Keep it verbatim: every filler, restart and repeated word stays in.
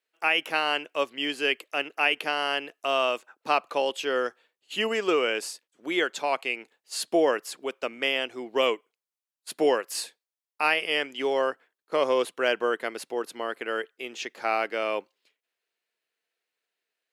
icon of music, an icon of pop culture, Huey Lewis. We are talking sports with the man who wrote sports. I am your co-host, Brad Burke. I'm a sports marketer in Chicago.